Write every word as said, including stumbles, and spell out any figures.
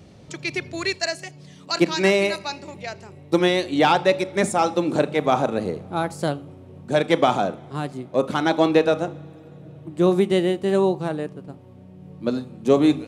चुकी थी पूरी तरह से और कितने खाना पीना बंद हो गया था। तुम्हें याद है कितने साल तुम घर के बाहर रहे? आठ साल घर के बाहर। हाँ जी। और खाना कौन देता था? जो भी दे देते थे वो खा लेता था। मतलब जो भी